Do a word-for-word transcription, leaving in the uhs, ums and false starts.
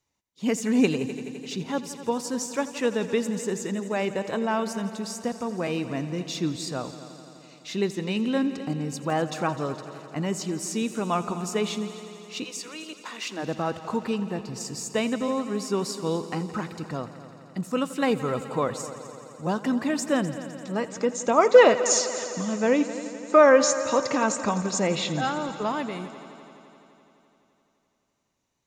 Yes, really. She helps bosses structure their businesses in a way that allows them to step away when they choose so. She lives in England and is well-traveled, and as you'll see from our conversation, she's really passionate about cooking that is sustainable, resourceful, and practical. And full of flavor, of course. Welcome, Kirsten. Let's get started. My very first podcast conversation. Oh, blimey.